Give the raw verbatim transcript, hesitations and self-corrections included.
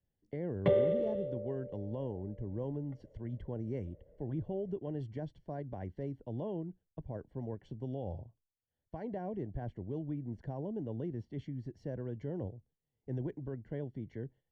Error when he added the word alone to Romans three twenty-eight, for we hold that one is justified by faith alone, apart from works of the law. Find out in Pastor Will Whedon's column in the latest Issues et cetera journal. In the Wittenberg Trail feature,